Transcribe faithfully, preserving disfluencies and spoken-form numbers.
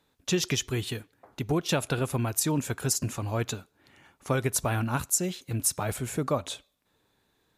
Tischgespräche, die Botschaft der Reformation für Christen von heute. Folge zweiundachtzig, im Zweifel für Gott.